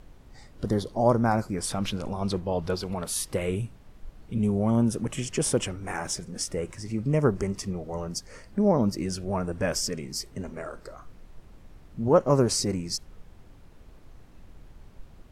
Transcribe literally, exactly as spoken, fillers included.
but there's automatically assumptions that Lonzo Ball doesn't want to stay in New Orleans, which is just such a massive mistake, because if you've never been to New Orleans, New Orleans is one of the best cities in America. What other cities